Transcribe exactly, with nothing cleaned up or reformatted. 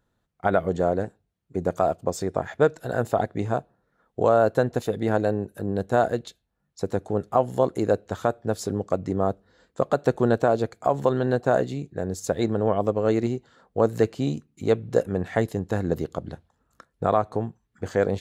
على عجالة بدقائق بسيطة أحببت أن أنفعك بها وتنتفع بها، لأن النتائج ستكون أفضل إذا اتخذت نفس المقدمات، فقد تكون نتائجك أفضل من نتائجي، لأن السعيد من وعظ بغيره، والذكي يبدأ من حيث انتهى الذي قبله. نراكم بخير إن شاء الله.